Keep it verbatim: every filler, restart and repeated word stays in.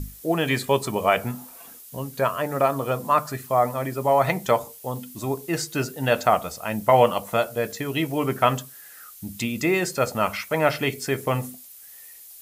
ohne dies vorzubereiten. Und der ein oder andere mag sich fragen, aber dieser Bauer hängt doch. Und so ist es in der Tat. Das ist ein Bauernopfer, der Theorie wohlbekannt. Und die Idee ist, dass nach Sprenger Schlicht C fünf